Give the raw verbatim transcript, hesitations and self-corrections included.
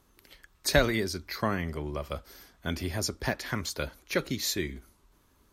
Telly is a triangle lover, and he has a pet hamster, Chucky Sue.